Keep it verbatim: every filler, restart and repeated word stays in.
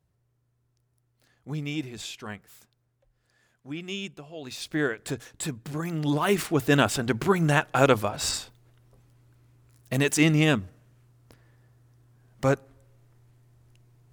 We need His strength. We need the Holy Spirit to, to bring life within us and to bring that out of us. And it's in Him. But